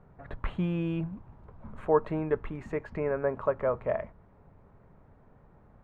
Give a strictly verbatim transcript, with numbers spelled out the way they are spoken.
P fourteen to P sixteen and then click OK.